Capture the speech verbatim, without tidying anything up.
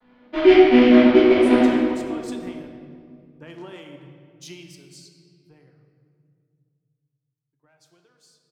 Close at hand, they laid Jesus there. The grass withers.